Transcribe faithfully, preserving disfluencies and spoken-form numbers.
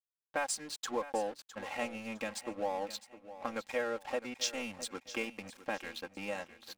Fastened to a bolt and hanging against the walls hung a pair of heavy chains with gaping fetters at the ends.